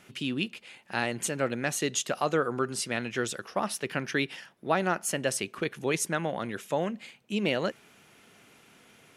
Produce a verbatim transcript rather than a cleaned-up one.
P week uh, and send out a message to other emergency managers across the country. Why not send us a quick voice memo on your phone? Email it